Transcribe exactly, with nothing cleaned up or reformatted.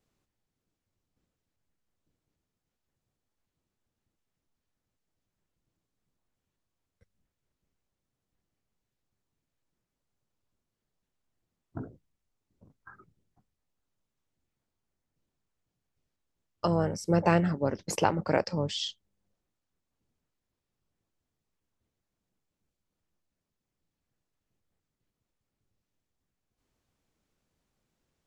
اه، انا سمعت عنها برضه بس لا ما قرأتهاش.